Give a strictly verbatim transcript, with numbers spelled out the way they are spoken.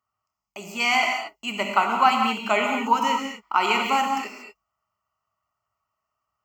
ஐய, இந்த கணுவாய் மீன் கழுவும் போது அயர்வா இருக்கு.